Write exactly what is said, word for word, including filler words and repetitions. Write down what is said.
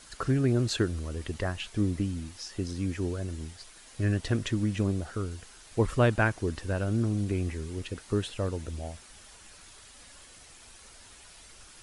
is clearly uncertain whether to dash through these, his usual enemies, in an attempt to rejoin the herd, or fly backward to that unknown danger which had first startled them all.